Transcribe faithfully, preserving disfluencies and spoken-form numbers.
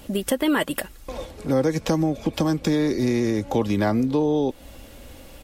dicha temática. La verdad que estamos justamente eh, coordinando